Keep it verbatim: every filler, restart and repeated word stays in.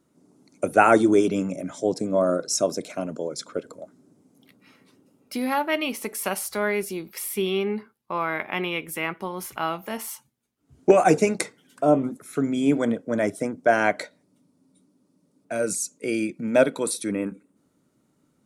evaluating and holding ourselves accountable is critical. Do you have any success stories you've seen or any examples of this? Well, I think um, for me, when when I think back as a medical student,